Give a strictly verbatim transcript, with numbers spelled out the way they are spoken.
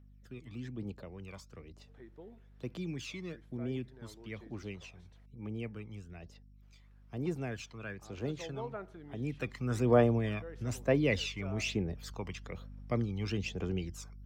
лишь бы никого не расстроить. Такие мужчины умеют успех у женщин. Мне бы не знать. Они знают, что нравится женщинам. Они так называемые настоящие мужчины, в скобочках, по мнению женщин, разумеется.